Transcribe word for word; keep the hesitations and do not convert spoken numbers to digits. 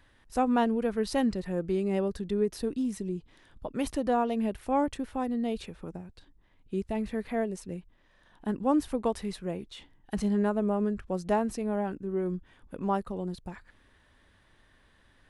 Some men would have resented her being able to do it so easily, but Mister Darling had far too fine a nature for that. He thanked her carelessly, and once forgot his rage, and in another moment was dancing around the room with Michael on his back.